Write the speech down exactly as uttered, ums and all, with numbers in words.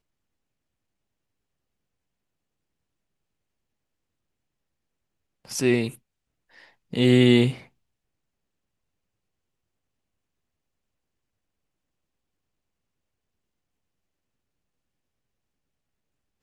Sei. E.